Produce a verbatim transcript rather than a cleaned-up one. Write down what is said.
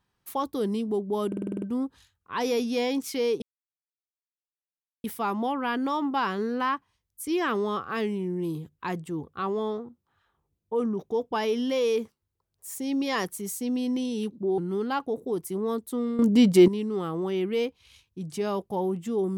fọ́tò ní gbogbo ọdún. Ayẹyẹ ń ṣe ìfàmọ́ra nọ́mbà ńlá tí àwọn arìnrìn-àjò, àwọn olùkópa ilé Simi àti Simi ní ipò ìdùnnú lákòókò tí wọ́n tún ń díje nínú àwọn eré ìje ọkọ̀ ojú omi.